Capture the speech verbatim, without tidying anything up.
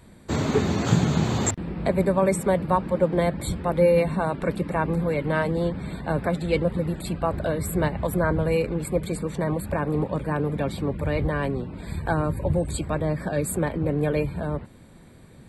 Evidovali jsme dva podobné případy protiprávního jednání. Každý jednotlivý případ jsme oznámili místně příslušnému správnímu orgánu k dalšímu projednání. V obou případech jsme neměli